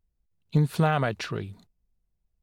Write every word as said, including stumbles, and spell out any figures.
inflammatory